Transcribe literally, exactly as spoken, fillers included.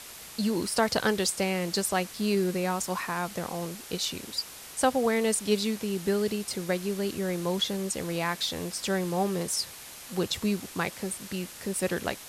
you start to understand, just like you, they also have their own issues. Self-awareness gives you the ability to regulate your emotions and reactions during moments which we might be considered like